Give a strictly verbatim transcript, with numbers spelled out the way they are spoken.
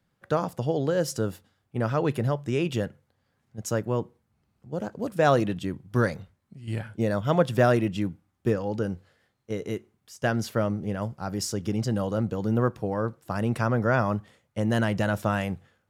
off the whole list of, you know, how we can help the agent. And it's like, well, what what value did you bring? Yeah. You know, how much value did you build? And it, it stems from, you know, obviously getting to know them, building the rapport, finding common ground, and then identifying